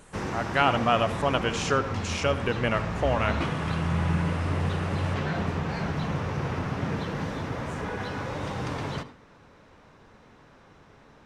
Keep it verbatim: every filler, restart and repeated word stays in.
I got him by the front of his shirt and shoved him in a corner.